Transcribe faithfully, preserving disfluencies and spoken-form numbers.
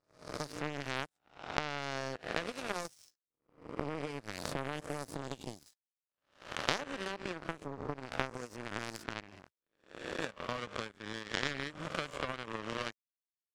Uh, everything else is surrounded by some machines. I would not be uncomfortable putting the Cowboys in a hand. Yeah, all the places. You touched on it.